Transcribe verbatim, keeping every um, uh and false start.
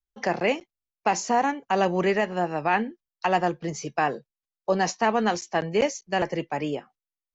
carrer passaren a la vorera de davant a la del principal, on estaven els tenders de la triperia.